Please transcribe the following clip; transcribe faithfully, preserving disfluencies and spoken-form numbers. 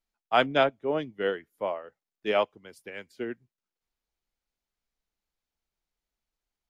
"I'm not going very far," the alchemist answered.